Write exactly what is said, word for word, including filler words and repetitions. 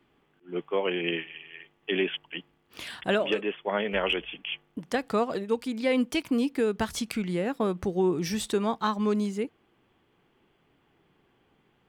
le corps et, et l'esprit. Alors, il y a des soins énergétiques. D'accord. Donc, il y a une technique particulière pour justement harmoniser ?